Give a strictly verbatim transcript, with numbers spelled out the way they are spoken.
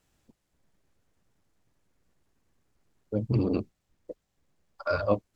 อืมอ่า